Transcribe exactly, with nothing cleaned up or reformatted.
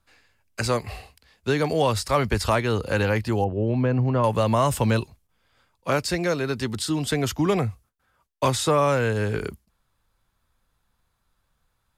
Altså, jeg ved ikke om ordet stram i betrækket er det rigtige ord at bruge, men hun har jo været meget formel. Og jeg tænker lidt, at det betyder, hun sænker skuldrene. Og så... Øh,